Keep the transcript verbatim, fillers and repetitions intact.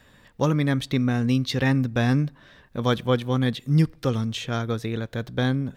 valami nem stimmel, nincs rendben, vagy, vagy van egy nyugtalanság az életedben,